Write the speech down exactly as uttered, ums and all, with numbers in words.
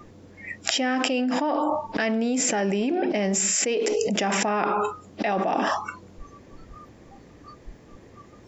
Chia Keng Hock, Aini Salim, and Syed Jaafar Albar.